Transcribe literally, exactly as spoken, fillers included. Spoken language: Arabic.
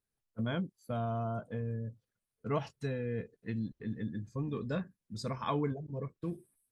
تمام. ف آه، رحت آه، ال- ال- ال- الفندق ده بصراحة. أول لما رحته